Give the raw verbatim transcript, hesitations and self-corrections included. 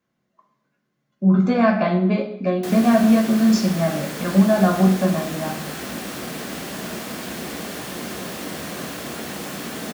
Urtea gainbehera abiatu den seinale, eguna laburtzen ari da.